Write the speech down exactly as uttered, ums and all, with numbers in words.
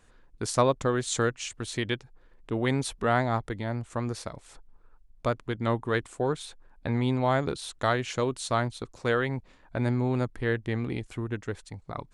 The salutary search proceeded. The wind sprang up again from the south, but with no great force, and meanwhile the sky showed signs of clearing, and the moon appeared dimly through the drifting cloud.